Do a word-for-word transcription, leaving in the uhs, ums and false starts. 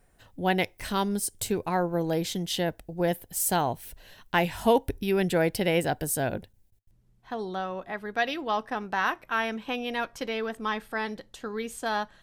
when it comes to our relationship with self. I hope you enjoyed today's episode. Hello, everybody. Welcome back. I am hanging out today with my friend Teresa